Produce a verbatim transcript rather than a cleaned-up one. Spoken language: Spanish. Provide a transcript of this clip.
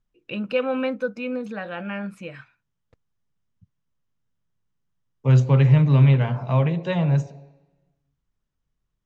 ¿En qué momento tienes la ganancia? Pues por ejemplo, mira, ahorita en este